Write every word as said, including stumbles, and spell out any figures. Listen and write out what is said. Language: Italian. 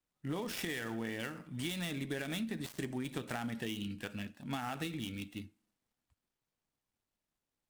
Lo shareware viene liberamente distribuito tramite internet, ma ha dei limiti.